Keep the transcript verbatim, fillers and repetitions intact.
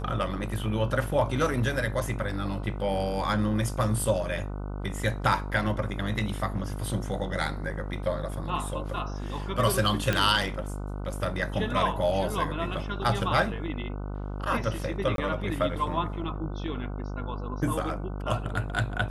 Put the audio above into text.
Allora metti su due o tre fuochi. Loro in genere qua si prendono tipo, hanno un espansore, quindi si attaccano, praticamente gli fa come se fosse un fuoco grande, capito? E la fanno ah, di sopra. Però se non ce l'hai per, per starvi a comprare cose, capito? Me l'ha lasciato ah, mia madre, vedi? Ah, sì, perfetto. Sì, sì, allora che alla fine gli trovo anche una funzione a questa cosa, lo stavo esatto. per buttare.